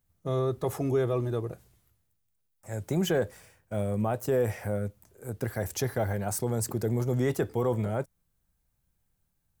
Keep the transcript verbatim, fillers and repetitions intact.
to funguje veľmi dobre. Tým, že máte trh aj v Čechách, aj na Slovensku, tak možno viete porovnať